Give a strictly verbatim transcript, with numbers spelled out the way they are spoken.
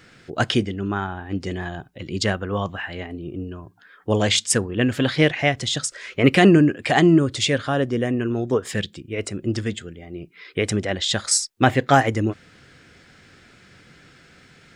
وأكيد إنه ما عندنا الإجابة الواضحة يعني إنه والله إيش تسوي، لأنه في الأخير حياة الشخص يعني كأنه كأنه تشير خالد لأنه الموضوع فردي يعتمد individual يعني يعتمد على الشخص، ما في قاعدة م...